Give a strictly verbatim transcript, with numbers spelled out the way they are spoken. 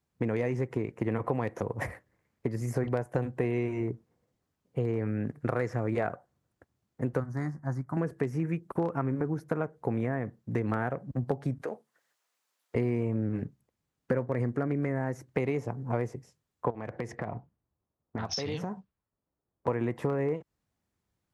Mi novia dice que, que yo no como de todo, que yo sí soy bastante em, resabiado. Entonces, así como específico, a mí me gusta la comida de, de mar un poquito, em, pero por ejemplo a mí me da es pereza a veces comer pescado. Me da ¿Así? pereza por el hecho de